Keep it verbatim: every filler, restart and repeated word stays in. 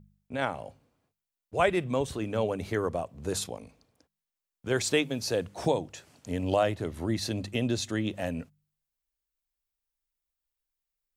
Now, why did mostly no one hear about this one? Their statement said, quote, in light of recent industry and